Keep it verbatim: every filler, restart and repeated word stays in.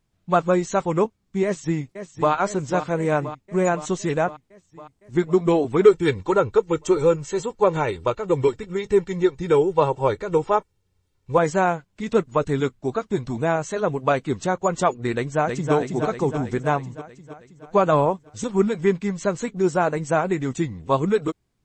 Matvei Safonov, pê ét giê và Hasan Zakarian, Real Sociedad. Việc đụng độ với đội tuyển có đẳng cấp vượt trội hơn sẽ giúp Quang Hải và các đồng đội tích lũy thêm kinh nghiệm thi đấu và học hỏi các đấu pháp. Ngoài ra, kỹ thuật và thể lực của các tuyển thủ Nga sẽ là một bài kiểm tra quan trọng để đánh giá trình độ của các cầu thủ Việt Nam. Qua đó, giúp huấn luyện viên Kim Sang-sik đưa ra đánh giá để điều chỉnh và huấn luyện đội